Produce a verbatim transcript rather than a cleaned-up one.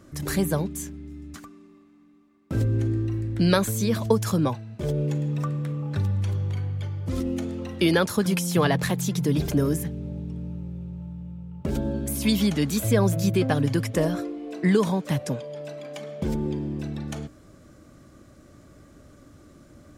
te présente Mincir autrement. Une introduction à la pratique de l'hypnose, suivie de dix séances guidées par le docteur Laurent Tatton.